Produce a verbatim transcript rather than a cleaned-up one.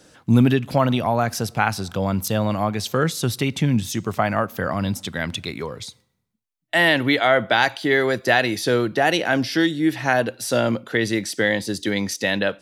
Limited quantity all-access passes go on sale on August first, so stay tuned to Superfine Art Fair on Instagram to get yours. And we are back here with Daddy. So, Daddy, I'm sure you've had some crazy experiences doing stand-up.